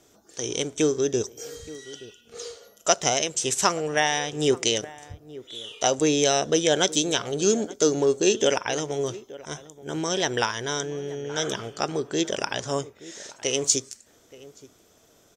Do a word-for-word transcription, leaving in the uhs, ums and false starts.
thì em chưa gửi được. Có thể em sẽ phân ra nhiều kiện, tại vì uh, bây giờ nó chỉ nhận dưới từ mười ki lô gam trở lại thôi mọi người. À, nó mới làm lại, nó nó nhận có mười ki lô gam trở lại thôi. Thì em sẽ